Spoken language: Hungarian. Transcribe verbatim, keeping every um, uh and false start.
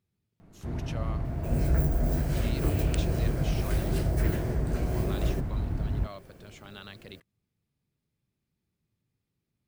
furcsa író, és ezért sajnáljuk annál is jobban, mint amennyire alapvetően sajnálnánk Erik